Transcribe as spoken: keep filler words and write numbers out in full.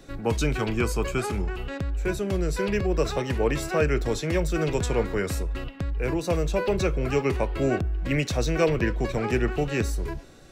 멋진 경기였어 최승우. 최승우는 승리보다 자기 머리 스타일을 더 신경 쓰는 것처럼 보였어. 에로사는 첫 번째 공격을 받고 이미 자신감을 잃고 경기를 포기했어.